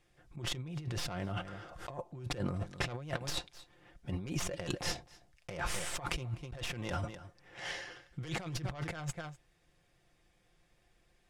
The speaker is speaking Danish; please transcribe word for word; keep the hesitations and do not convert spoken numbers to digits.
multimediedesigner og uddannet clairvoyant. Men mest af alt er jeg fucking passioneret. Velkommen til podcast.